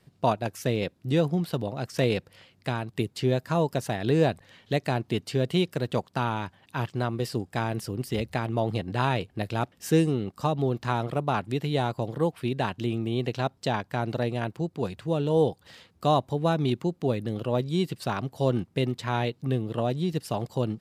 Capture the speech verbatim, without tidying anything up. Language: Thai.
ปอดอักเสบเยื่อหุ้มสมองอักเสบการติดเชื้อเข้ากระแสเลือดและการติดเชื้อที่กระจกตาอาจนำไปสู่การสูญเสียการมองเห็นได้นะครับซึ่งข้อมูลทางระบาดวิทยาของโรคฝีดาษลิงนี้นะครับจากการรายงานผู้ป่วยทั่วโลกก็พบว่ามีผู้ป่วยหนึ่งร้อยยี่สิบสามคนเป็นชายหนึ่งร้อยยี่สิบสองคน